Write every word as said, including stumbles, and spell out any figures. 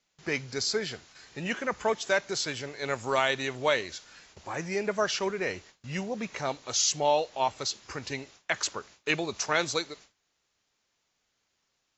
big decision. And you can approach that decision in a variety of ways. By the end of our show today, you will become a small office printing expert, able to translate the